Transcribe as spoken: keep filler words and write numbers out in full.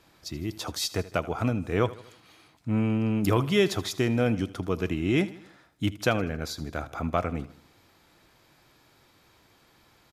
적시됐다고 하는데요. 음, 여기에 적시되어 있는 유튜버들이 입장을 내놨습니다. 반발하는 입장.